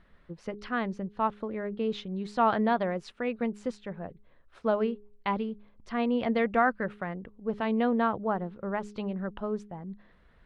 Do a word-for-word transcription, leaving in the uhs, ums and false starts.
At times in thoughtful irrigation you saw another as fragrant sisterhood, Floey, Addie, Tiny, and their darker friend, with I know not what of arresting in her pose then.